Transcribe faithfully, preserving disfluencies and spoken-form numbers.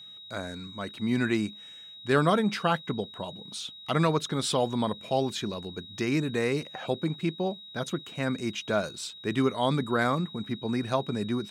and my community, they're not intractable problems. I don't know what's going to solve them on a policy level, but day-to-day helping people, that's what CAMH does. They do it on the ground when people need help, and they do it